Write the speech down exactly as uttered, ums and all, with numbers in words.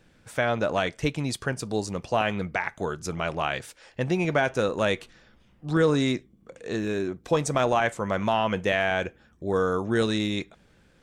found that like taking these principles and applying them backwards in my life and thinking about the like really uh, points in my life where my mom and dad were really